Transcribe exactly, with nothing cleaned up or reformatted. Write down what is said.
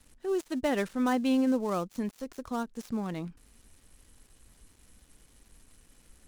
Who is the better for my being in the world since six o'clock this morning?